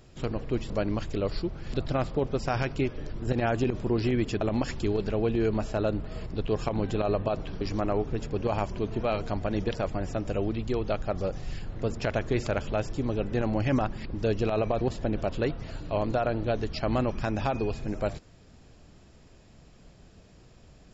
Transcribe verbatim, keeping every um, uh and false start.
نقطو چې باندې مخکې لاړ شو د ترانسپورت په ساحه کې ځینې عاجل پروژې وي چې مخکې ودرولې مثلا د تورخم او جلال آباد ژمنه وکړه چې په دوه هفتو کې به کمپنۍ بیرته افغانستان ته راولېږي او دا کار به په چټکۍ سره خلاص کړي مګر ډېره مهمه د جلال آباد اوسپنې پټلۍ او همدارنګه د چمن او قندهار د اوسپنې پټلۍ